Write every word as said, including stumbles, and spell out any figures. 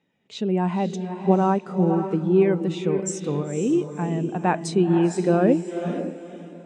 Actually, I had what I call the year of the short story um, about two years ago.